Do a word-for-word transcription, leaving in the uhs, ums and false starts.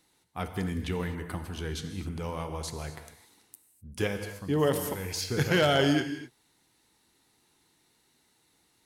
I've been enjoying the conversation, even though I was like dead from you the were face. Yeah. You...